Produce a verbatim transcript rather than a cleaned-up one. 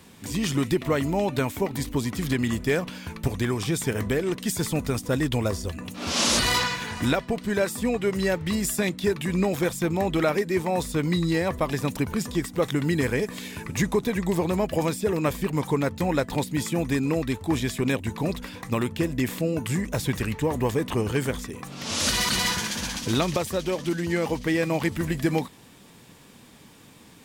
exige le déploiement d'un fort dispositif des militaires pour déloger ces rebelles qui se sont installés dans la zone. La population de Miabi s'inquiète du non-versement de la redevance minière par les entreprises qui exploitent le minerai. Du côté du gouvernement provincial, on affirme qu'on attend la transmission des noms des co-gestionnaires du compte dans lequel des fonds dus à ce territoire doivent être reversés. L'ambassadeur de l'Union européenne en République démocratique